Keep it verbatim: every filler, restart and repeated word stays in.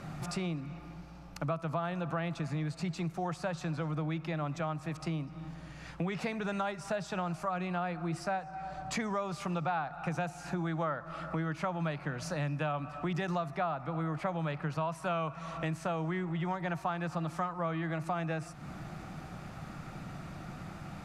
fifteen, about the vine and the branches, and he was teaching four sessions over the weekend on John fifteen. When we came to the night session on Friday night, we sat two rows from the back, because that's who we were. We were troublemakers, and um, we did love God, but we were troublemakers also, and so we, you weren't going to find us on the front row. You're going to find us